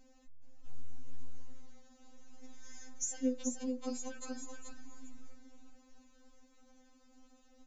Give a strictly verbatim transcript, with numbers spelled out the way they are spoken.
Салют, салют, салют.